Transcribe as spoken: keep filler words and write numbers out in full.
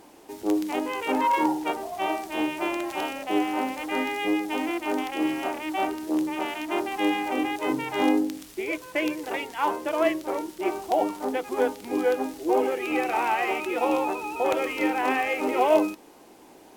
Die korte voet moet, holler hier, hij, die hoog, holler hier, hij, die hoog.